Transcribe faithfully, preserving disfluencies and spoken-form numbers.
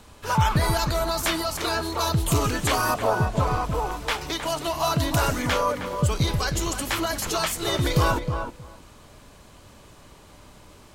And they are gonna see us climb back to the top. It was no ordinary road, so if I choose to flex, just leave me up.